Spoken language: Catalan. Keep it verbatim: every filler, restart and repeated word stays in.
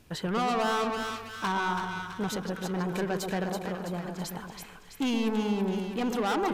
versió nova, uh, no sé exactament en què el vaig perdre, però ja, ja està. I, i em trobava molt